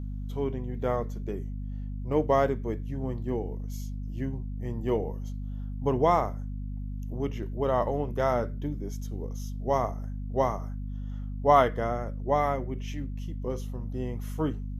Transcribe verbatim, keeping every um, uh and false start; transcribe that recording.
It's holding you down today. Nobody but you and yours. You and yours. But why would you, would our own God do this to us? Why? Why? Why, God? Why would you keep us from being free?